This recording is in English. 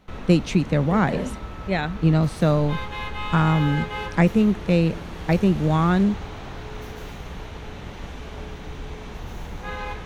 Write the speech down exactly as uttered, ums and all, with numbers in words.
they treat their wives. Yeah. You know, so um, I think they, I think Juan